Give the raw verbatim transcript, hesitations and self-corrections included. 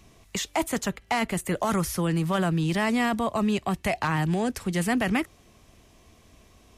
és egyszer csak elkezdtél arról szólni valami irányába, ami a te álmod, hogy az ember meg